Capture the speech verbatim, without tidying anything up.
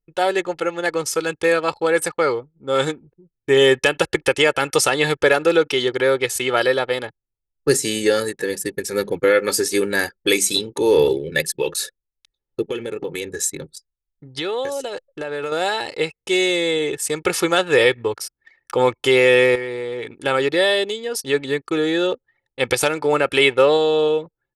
rentable comprarme una consola entera para jugar ese juego. No, de tanta expectativa, tantos años esperándolo que yo creo que sí vale la pena. Pues sí, yo sí también estoy pensando en comprar, no sé si una Play cinco o una Xbox. ¿Tú cuál me recomiendas, digamos? Yo Es- la, la verdad es que siempre fui más de Xbox. Como que la mayoría de niños, yo, yo incluido, empezaron con una Play dos.